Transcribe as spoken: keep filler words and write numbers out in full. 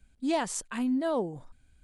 Yes, I know.